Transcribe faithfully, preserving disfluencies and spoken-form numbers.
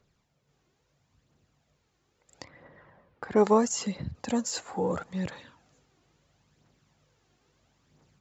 кровати трансформеры